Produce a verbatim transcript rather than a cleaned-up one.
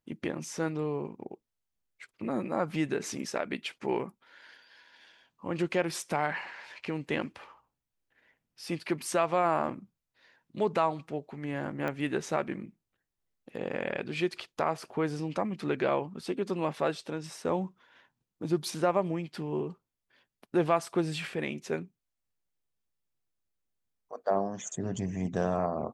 e pensando, tipo, na, na vida, assim, sabe? Tipo, onde eu quero estar daqui a um tempo. Sinto que eu precisava mudar um pouco minha, minha vida, sabe? É, do jeito que tá as coisas, não tá muito legal. Eu sei que eu tô numa fase de transição, mas eu precisava muito levar as coisas diferentes, sabe? Mudar um estilo de vida